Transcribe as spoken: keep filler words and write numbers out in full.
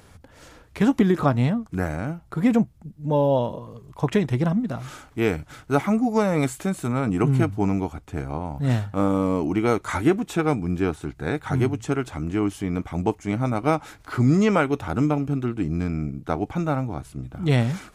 계속 빌릴 거 아니에요? 네. 그게 좀 뭐 걱정이 되긴 합니다. 예. 그래서 한국은행의 스탠스는 이렇게 음. 보는 것 같아요. 예. 어, 우리가 가계부채가 문제였을 때 가계부채를 잠재울 수 있는 방법 중에 하나가 금리 말고 다른 방편들도 있는다고 판단한 것 같습니다. 예.